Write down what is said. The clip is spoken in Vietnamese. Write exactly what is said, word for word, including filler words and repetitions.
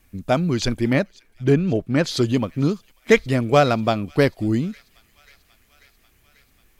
tám mươi xăng ti mét đến một mét so với mặt nước. Các giàn hoa làm bằng que củi.